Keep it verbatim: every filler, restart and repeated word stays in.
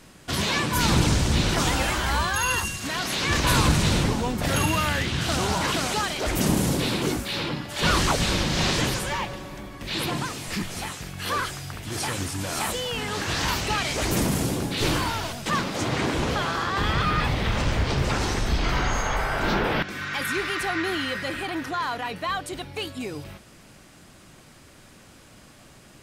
Me of the hidden cloud, I vow to defeat you!